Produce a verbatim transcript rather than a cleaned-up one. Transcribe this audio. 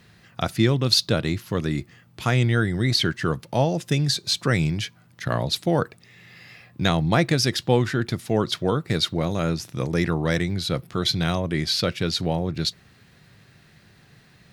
a field of study for the pioneering researcher of all things strange, Charles Fort. Now, Micah's exposure to Fort's work, as well as the later writings of personalities such as zoologist